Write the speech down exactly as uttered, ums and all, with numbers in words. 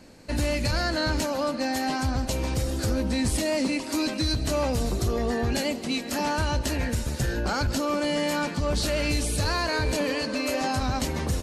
बेगाना हो गया खुद से ही खुद को खोने की खातिर, आंखों ने आंखों से इशारा कर दिया।